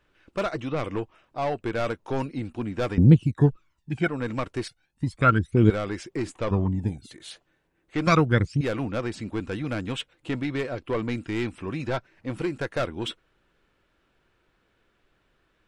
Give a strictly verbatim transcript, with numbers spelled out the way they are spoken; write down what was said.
Para ayudarlo a operar con impunidad en México, dijeron el martes fiscales federales estadounidenses. Genaro García Luna, de cincuenta y un años, quien vive actualmente en Florida, enfrenta cargos